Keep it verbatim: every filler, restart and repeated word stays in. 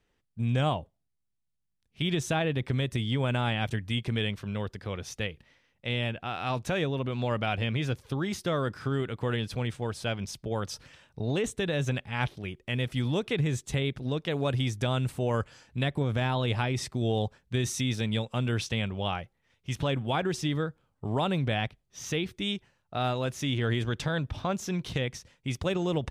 No. He decided to commit to U N I after decommitting from North Dakota State. And I'll tell you a little bit more about him. He's a three-star recruit, according to twenty-four seven Sports, listed as an athlete. And if you look at his tape, look at what he's done for Nequa Valley High School this season, you'll understand why. He's played wide receiver, running back, safety. Uh, let's see here. He's returned punts and kicks. He's played a little